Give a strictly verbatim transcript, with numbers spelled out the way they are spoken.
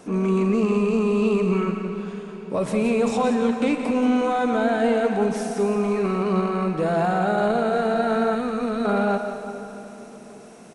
وفي خلقكم وما يبث من دابة